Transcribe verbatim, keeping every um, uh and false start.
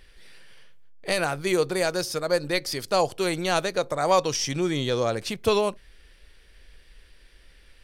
ένα, δύο, τρία, τέσσερα, πέντε, έξι, επτά, οκτώ, εννιά, δέκα. Τραβάω το σινούδι για το αλεξίπτωτο.